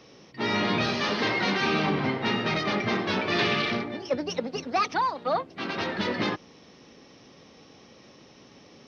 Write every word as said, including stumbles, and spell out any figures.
That's all, folks.